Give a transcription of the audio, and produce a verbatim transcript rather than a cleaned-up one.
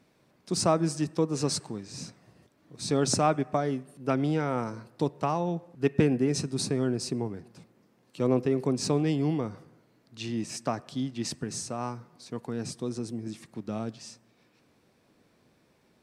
Tu sabes de todas as coisas. O Senhor sabe, Pai, da minha total dependência do Senhor nesse momento. Que eu não tenho condição nenhuma de estar aqui, de expressar. O Senhor conhece todas as minhas dificuldades.